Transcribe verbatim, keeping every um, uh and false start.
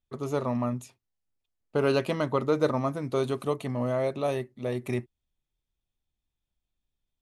Cartas de romance. Pero ya que me acuerdas de romance, entonces yo creo que me voy a ver la de, la de Crep-